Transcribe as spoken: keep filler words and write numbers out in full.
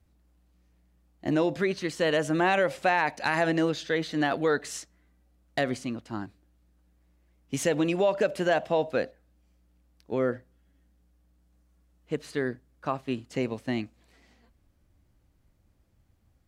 And the old preacher said, as a matter of fact, I have an illustration that works every single time. He said, when you walk up to that pulpit or hipster coffee table thing,